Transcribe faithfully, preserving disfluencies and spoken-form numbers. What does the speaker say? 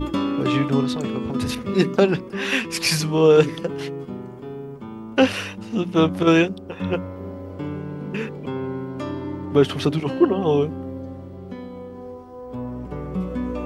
J'ai eu une relation avec ma prof d'espagnol. Excuse-moi. Ça me fait un peu rire. Bah je trouve ça toujours cool hein. Ouais.